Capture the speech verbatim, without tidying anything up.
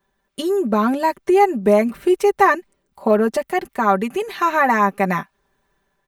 ᱤᱧ ᱵᱟᱝ ᱞᱟᱹᱠᱛᱤᱭᱟᱱ ᱵᱮᱝᱠ ᱯᱷᱤ ᱪᱮᱛᱟᱱ ᱠᱷᱚᱨᱚᱪ ᱟᱠᱟᱱ ᱠᱟᱹᱣᱰᱤ ᱛᱮᱧ ᱦᱟᱦᱟᱲᱟ ᱟᱠᱟᱱᱟ ᱾